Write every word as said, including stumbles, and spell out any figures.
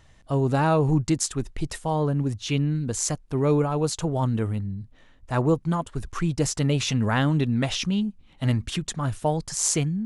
O thou who didst with pitfall and with gin beset the road I was to wander in, thou wilt not with predestination round enmesh me, and impute my fall to sin?